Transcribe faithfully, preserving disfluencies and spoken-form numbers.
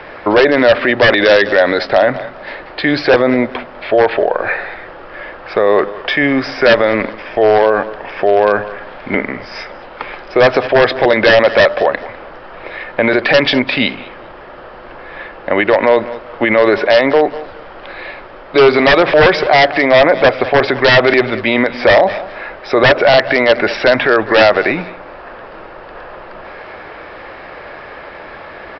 right in our free body diagram this time, two seven four four. So two seven four four newtons. So that's a force pulling down at that point. And there's a tension T. And we don't know, we know this angle. There's another force acting on it. That's the force of gravity of the beam itself. So that's acting at the center of gravity.